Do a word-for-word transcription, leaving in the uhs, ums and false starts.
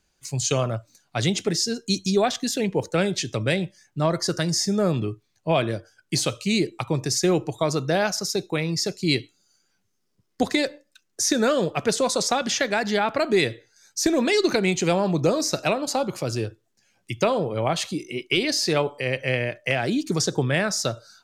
funciona. A gente precisa... E, e eu acho que isso é importante também na hora que você está ensinando. Olha, isso aqui aconteceu por causa dessa sequência aqui. Porque, senão, a pessoa só sabe chegar de A para B. Se no meio do caminho tiver uma mudança, ela não sabe o que fazer. Então, eu acho que esse é, é, é aí que você começa